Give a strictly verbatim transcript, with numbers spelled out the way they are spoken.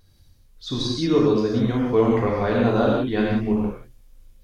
Sus ídolos de niño fueron Rafael Nadal y Andy Murray.